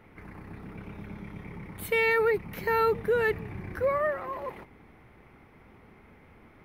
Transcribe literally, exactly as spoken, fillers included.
There we go, good girl.